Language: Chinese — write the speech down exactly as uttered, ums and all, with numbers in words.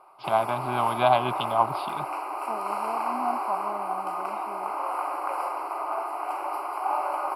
起来，但是我觉得还是挺了不起的。对，我觉得今天讨论完的都是